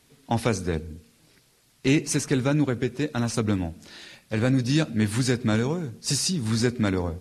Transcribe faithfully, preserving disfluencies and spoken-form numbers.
en face d'elle. Et c'est ce qu'elle va nous répéter inlassablement. Elle va nous dire « Mais vous êtes malheureux. Si, si, vous êtes malheureux.